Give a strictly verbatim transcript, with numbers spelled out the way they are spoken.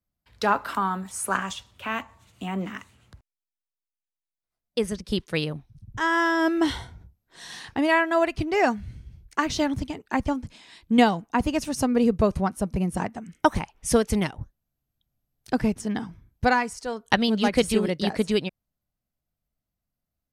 dot com slash cat and nat. Is it a keep for you? Um, I mean, I don't know what it can do. Actually, I don't think it, I don't, no, I think it's for somebody who both wants something inside them. Okay. So it's a no. Okay. It's a no, but I still, I mean, you like could do it, you could do it in your